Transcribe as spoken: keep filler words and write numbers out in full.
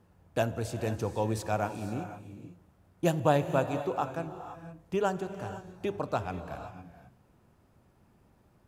Dan Presiden Jokowi sekarang ini, yang baik-baik itu akan dilanjutkan, dipertahankan.